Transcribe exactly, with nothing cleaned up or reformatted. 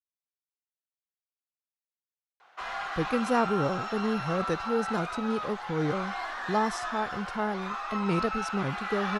But Genzaburo, when he heard that he was not to meet Okoyo, lost heart entirely and made up his mind to go home.